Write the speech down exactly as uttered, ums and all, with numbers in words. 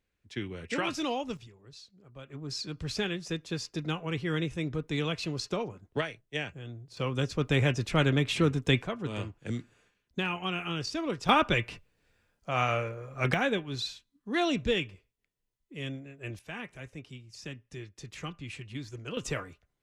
to uh, trust. It wasn't all the viewers, but it was a percentage that just did not want to hear anything but the election was stolen. Right, yeah. And so that's what they had to try to make sure that they covered well, them. And now, on a, on a similar topic, uh, a guy that was really big, in in fact, I think he said to, to Trump, you should use the military.